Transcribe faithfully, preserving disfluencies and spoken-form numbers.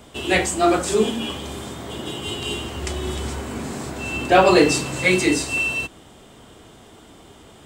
Next, number two. Double H, H H.